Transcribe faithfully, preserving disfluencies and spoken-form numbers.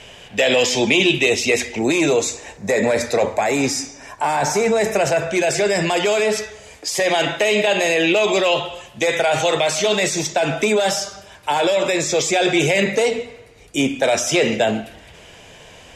de los humildes y excluidos de nuestro país. Así nuestras aspiraciones mayores se mantengan en el logro de transformaciones sustantivas al orden social vigente y trasciendan